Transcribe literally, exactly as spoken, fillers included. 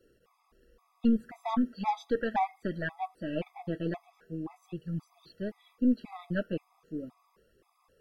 Insgesamt herrschte bereits seit langer Zeit eine relativ hohe Siedlungsdichte im Thuringer Becken vor.